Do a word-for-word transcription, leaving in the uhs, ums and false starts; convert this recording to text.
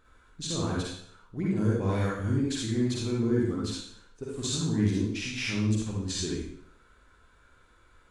Besides, we know by our own experience of her movements that for some reason she shuns publicity.